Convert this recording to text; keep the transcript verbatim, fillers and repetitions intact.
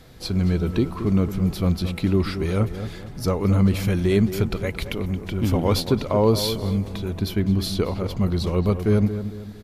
Zentimeter dick, hundertfünfundzwanzig Kilo schwer, sah unheimlich verlähmt, verdreckt und äh, verrostet aus und äh, deswegen musste auch erstmal gesäubert werden.